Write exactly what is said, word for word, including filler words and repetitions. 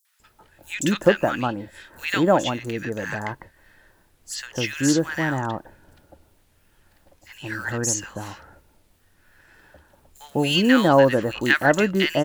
You, you took, took that money. money. We don't, we don't want, want you to give it back. back. So, so Judas, Judas went, went out and he hurt himself. himself. Well, we know that if we ever do